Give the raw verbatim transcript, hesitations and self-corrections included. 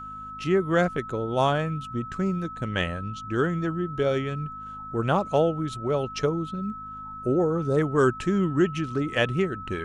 Geographical lines between the commands during the rebellion were not always well chosen, or they were too rigidly adhered to.